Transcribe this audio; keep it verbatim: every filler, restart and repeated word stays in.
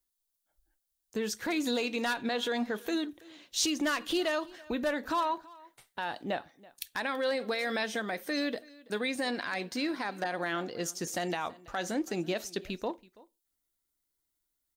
There's a crazy lady not measuring her food. She's not keto. We better call. Uh, no, I don't really weigh or measure my food. The reason I do have that around is to send out presents and gifts to people.